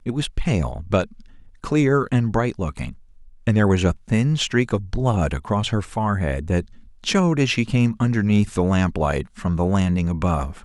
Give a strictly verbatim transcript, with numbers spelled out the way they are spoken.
It was pale, but clear and bright-looking, and there was a thin streak of blood across her forehead that showed as she came underneath the lamplight from the landing above.